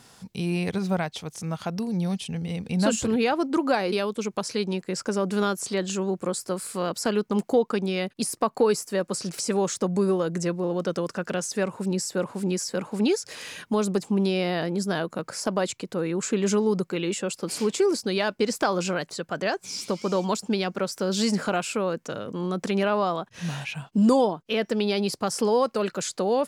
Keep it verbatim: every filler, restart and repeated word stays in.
и разворачиваться на ходу не очень умеем. И Слушай, нам... ну я вот другая. Я вот уже последние, как я сказала, двенадцать лет живу просто в абсолютном коконе из спокойствия после всего, что было, где было вот это вот как раз сверху вниз, сверху вниз, сверху вниз. Может быть, мне, не знаю, как собачки, то и ушили желудок или еще что-то случилось, но я перестала жрать все подряд стопудово. Может, меня просто жизнь хорошо это натренировала. Маша. Но это меня не спасло только что.